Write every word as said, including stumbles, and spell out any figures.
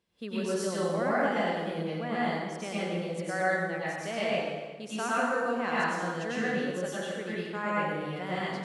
He was, he was still more ahead of him when, standing in his garden the next day, he saw her go past on the journey with such a pretty pride in the event.